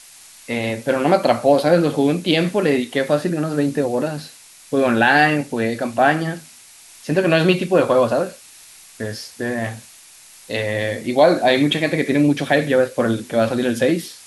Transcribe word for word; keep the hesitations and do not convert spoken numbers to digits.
Eh, pero no me atrapó, ¿sabes? Lo jugué un tiempo, le dediqué fácil unas veinte horas. Jugué online, jugué campaña. Siento que no es mi tipo de juego, ¿sabes? Este, eh, igual hay mucha gente que tiene mucho hype, ya ves, por el que va a salir el seis.